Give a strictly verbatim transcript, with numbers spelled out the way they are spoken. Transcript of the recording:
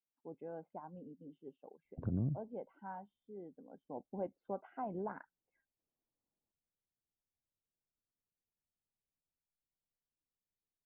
我觉得虾米一定是首选，可能而且它是怎么说，不会说太辣。